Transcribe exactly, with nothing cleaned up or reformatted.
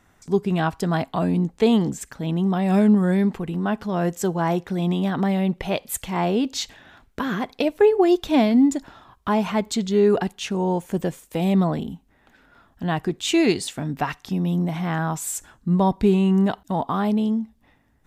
looking after my own things, cleaning my own room, putting my clothes away, cleaning out my own pet's cage. But every weekend, I had to do a chore for the family. And I could choose from vacuuming the house, mopping, or ironing.